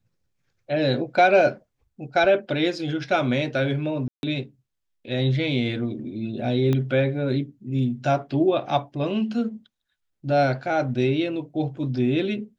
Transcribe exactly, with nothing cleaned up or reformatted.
É, o cara, o cara é preso injustamente, aí o irmão dele é engenheiro, e aí ele pega e, e tatua a planta da cadeia no corpo dele